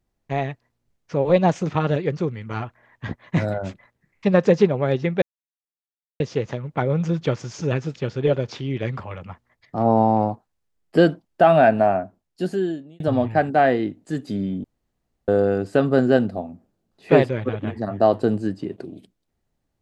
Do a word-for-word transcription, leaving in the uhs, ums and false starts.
哎，所谓那四趴的原住民吧。嗯，现在最近我们已经被写成百分之九十四还是九十六的其余人口了嘛。哦，这当然啦，就是你怎么嗯，看待自己的身份认同，确对实会对对对，影响到政治解读。